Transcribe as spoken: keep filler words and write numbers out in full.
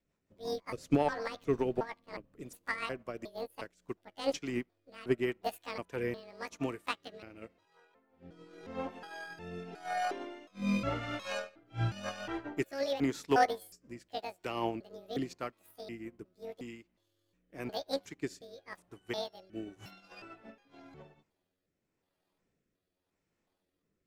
A small micro robot kind of inspired by the insects could potentially navigate this kind of terrain in a much more effective manner. It's when you slow these critters down, then you really start to see the beauty and the intricacy of the way they move.